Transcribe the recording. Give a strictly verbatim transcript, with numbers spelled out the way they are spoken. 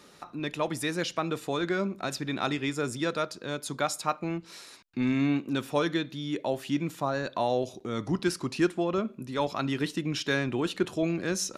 Eine, glaube ich, sehr, sehr spannende Folge, als wir den Alireza Siadat äh, zu Gast hatten. Mm, eine Folge, die auf jeden Fall auch äh, gut diskutiert wurde, die auch an die richtigen Stellen durchgedrungen ist.